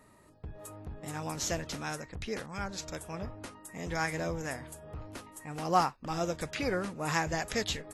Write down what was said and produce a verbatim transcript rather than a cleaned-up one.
and I want to send it to my other computer. Well, I'll just click on it and drag it over there. And voila, my other computer will have that picture.